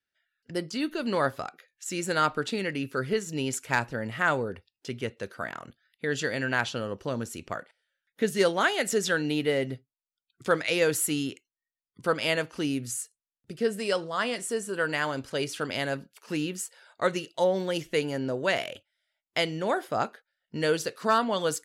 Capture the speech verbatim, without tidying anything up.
The Duke of Norfolk sees an opportunity for his niece, Catherine Howard, to get the crown. Here's your international diplomacy part. Because the alliances are needed from A O C, from Anne of Cleves, because the alliances that are now in place from Anne of Cleves are the only thing in the way. And Norfolk knows that Cromwell is